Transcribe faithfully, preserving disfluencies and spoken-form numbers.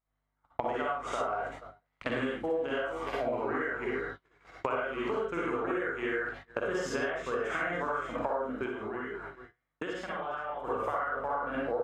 on the outside, and then full depth on the rear here. But if you look through the rear here, that this is actually a transverse compartment through the rear. This can allow for the fire department or